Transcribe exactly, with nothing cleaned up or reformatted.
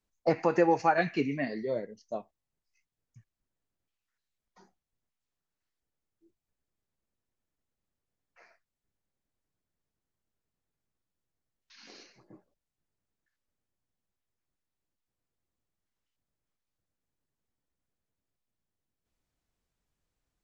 E potevo fare anche di meglio, eh, in realtà.